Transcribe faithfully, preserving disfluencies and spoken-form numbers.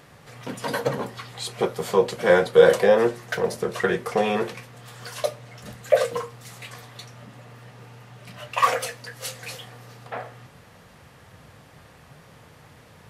Just put the filter pads back in once they're pretty clean.